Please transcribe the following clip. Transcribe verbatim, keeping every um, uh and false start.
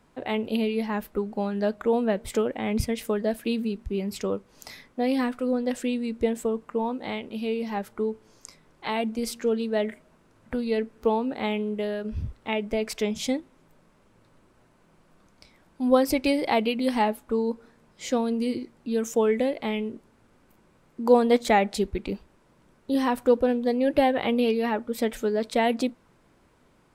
and here you have to go on the Chrome Web Store and search for the free V P N store. Now you have to go on the free V P N for Chrome, and here you have to add this Trollywell to your Chrome and uh, add the extension. Once it is added, you have to show in the your folder and go on the ChatGPT. You have to open up the new tab, and here you have to search for the ChatGPT.